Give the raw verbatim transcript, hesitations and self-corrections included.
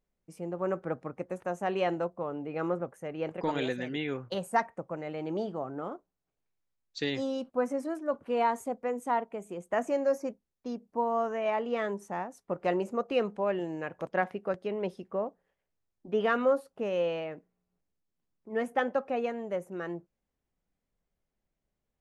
diciendo, bueno, pero ¿por qué te estás aliando con, digamos, lo que sería entre Con el comillas, enemigo. Exacto, con el enemigo, ¿no? Sí. Y pues eso es lo que hace pensar que si está haciendo ese tipo de alianzas, porque al mismo tiempo el narcotráfico aquí en México, digamos que no es tanto que hayan desmantelado